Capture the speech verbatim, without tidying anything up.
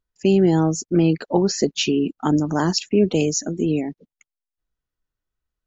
Females make osytchi on the last few days of the year.